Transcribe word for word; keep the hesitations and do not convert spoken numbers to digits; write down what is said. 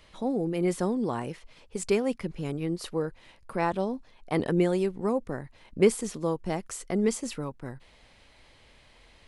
Home in his own life, his daily companions were Cradle and Amelia Roper, Missus Lopex and Missus Roper.